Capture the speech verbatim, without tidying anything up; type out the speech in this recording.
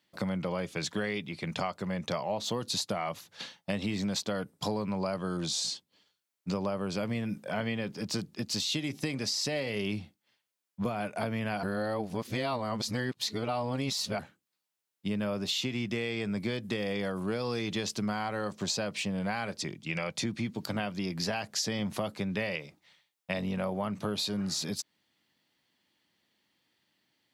Talk him into life is great. You can talk him into all sorts of stuff, and he's going to start pulling the levers. The levers. I mean, I mean, it, it's a it's a shitty thing to say, but I mean, you know, the shitty day and the good day are really just a matter of perception and attitude. You know, two people can have the exact same fucking day, and you know, one person's it's.